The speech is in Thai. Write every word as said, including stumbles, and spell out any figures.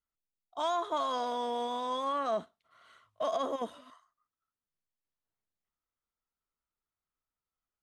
โอ้โหโอ้โห